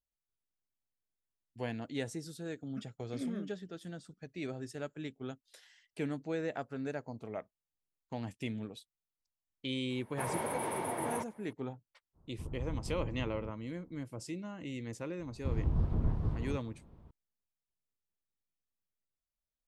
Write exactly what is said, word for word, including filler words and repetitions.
Bueno, y así sucede con muchas cosas. Son muchas situaciones subjetivas, dice la película, que uno puede aprender a controlar con estímulos. Y pues así fue que aprendí con una de esas películas. Y f- es demasiado genial, la verdad. A mí me, me fascina y me sale demasiado bien. Me ayuda mucho.